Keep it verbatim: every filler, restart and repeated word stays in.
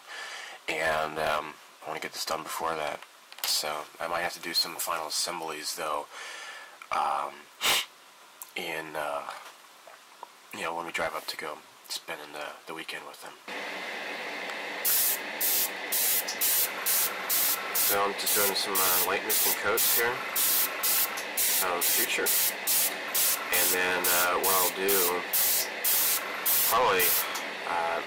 and um, I want to get this done before that. So I might have to do some final assemblies though. Um, in uh, you know, when we drive up to go spending the the weekend with them. So I'm just doing some uh, light mixing coats here out of the future, and then uh, what I'll do, probably uh,